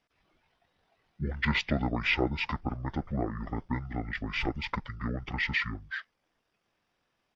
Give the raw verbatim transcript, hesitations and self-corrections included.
Un gestor de baixades que permet aturar i reprendre les baixades que tingueu entre sessions.